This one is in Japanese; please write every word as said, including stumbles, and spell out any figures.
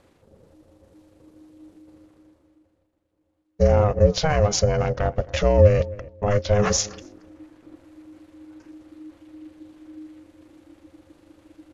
いやー、見ちゃいますね。なんかやっぱ興味湧いちゃいます。